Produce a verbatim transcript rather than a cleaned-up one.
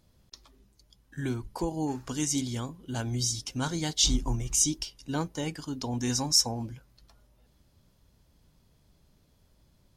Le coro brésilien, la musique mariachi au Mexique, l'intègre dans des ensembles.